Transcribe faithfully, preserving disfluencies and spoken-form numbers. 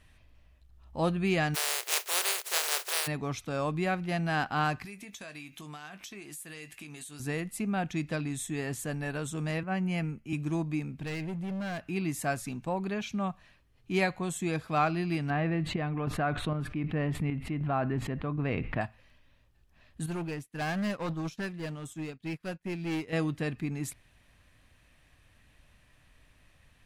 Odbijana nego što je objavljena, a kritičari i tumači s retkim izuzecima čitali su je sa nerazumevanjem i grubim previdima ili sasvim pogrešno, iako su je hvalili najveći anglosaksonski pesnici dvadesetog veka. S druge strane, oduševljeno su je prihvatili Euterpini